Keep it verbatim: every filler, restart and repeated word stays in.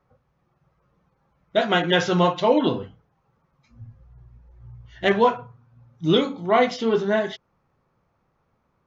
That might mess them up totally. And what Luke writes to us next